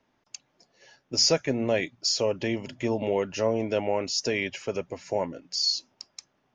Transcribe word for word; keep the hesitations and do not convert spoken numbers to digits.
The second night saw David Gilmour join them on stage for the performance.